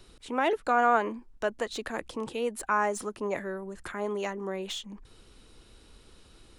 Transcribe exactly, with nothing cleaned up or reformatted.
She might have gone on, but that she caught Kincaid's eyes looking at her with kindly admiration.